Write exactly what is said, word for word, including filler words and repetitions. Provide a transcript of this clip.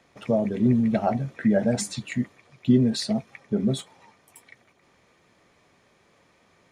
conservatoire de Léningrad puis à l'Institut Guinessin de Moscou.